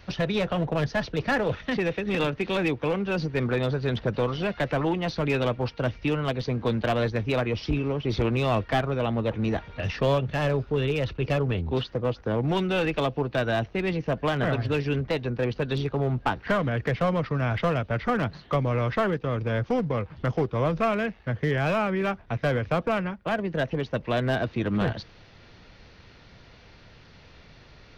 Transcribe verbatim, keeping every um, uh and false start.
No sabia com començar a explicar-ho. Sí, de fet, l'article diu que l'onze de setembre de mil setecientos catorze Cataluña salió de la postración en la que se encontraba desde hacía varios siglos y se unió al carro de la modernidad. Això encara ho podria explicar-ho menys. Costa, costa. El Mundo dedica la portada a Cebes y Zaplana, ah. tots dos juntets, entrevistats així com un pack. Home, es que somos una sola persona, como los árbitros de fútbol, Mejuto González, Mejía Dávila, Cebes Zaplana. L'àrbitre Cebes Zaplana afirma... Sí.